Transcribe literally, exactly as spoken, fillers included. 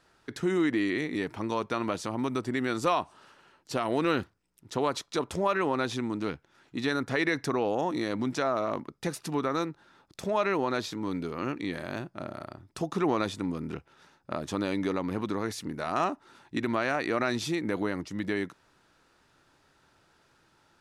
토요일이 예, 반가웠다는 말씀 한 번 더 드리면서 자, 오늘 저와 직접 통화를 원하시는 분들 이제는 다이렉트로 예, 문자 텍스트보다는 통화를 원하시는 분들 예, 아, 토크를 원하시는 분들 아, 전화 연결 한번 해보도록 하겠습니다. 이름하여 열한 시 내 고향 준비되어 있고